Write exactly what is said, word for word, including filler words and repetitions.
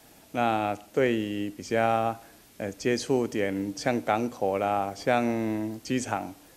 那对于比较呃接触点，像港口啦、像机场